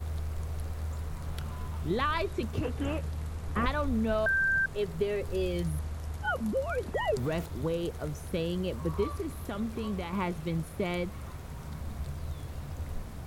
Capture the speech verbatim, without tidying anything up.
Lies to kick it. I don't know if there is a correct way of saying it, but this is something that has been said